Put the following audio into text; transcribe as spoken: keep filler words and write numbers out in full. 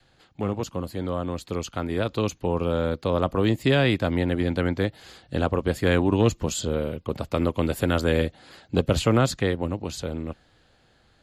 Bueno, pues conociendo a nuestros candidatos por eh, toda la provincia y también, evidentemente, en la propia ciudad de Burgos, pues eh, contactando con decenas de, de personas que, bueno, pues... Eh,